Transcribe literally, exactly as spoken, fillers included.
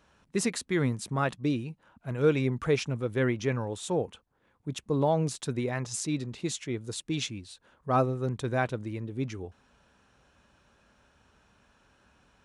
This experience might be an early impression of a very general sort, which belongs to the antecedent history of the species rather than to that of the individual.